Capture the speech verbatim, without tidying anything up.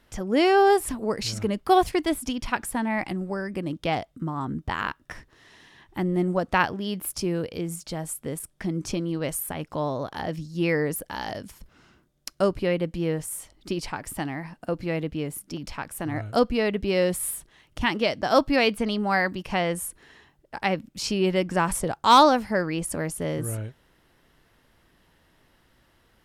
to lose. We're, she's yeah. going to go through this detox center and we're going to get mom back. And then what that leads to is just this continuous cycle of years of opioid abuse, detox center, opioid abuse, detox center, right. opioid abuse. Can't get the opioids anymore because I she had exhausted all of her resources. Right.